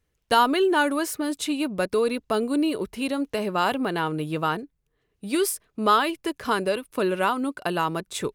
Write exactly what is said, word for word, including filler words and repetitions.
تامل ناڈوَس منٛز چھُ یہِ بطورِ پنگونی اُتھیرم تہوار مناونہٕ یِوان، یُس ماے تہٕ خانٛدر پھۄلراونُک علامت چھُ۔